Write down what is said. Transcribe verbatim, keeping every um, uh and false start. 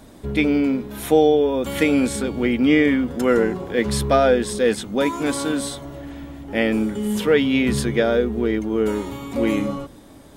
For things that we knew were exposed as weaknesses, and three years ago we were we